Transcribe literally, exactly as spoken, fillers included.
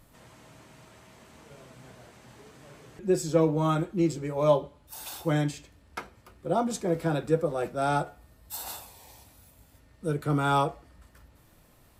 This is oh one, it needs to be oil quenched, but I'm just going to kind of dip it like that, let it come out.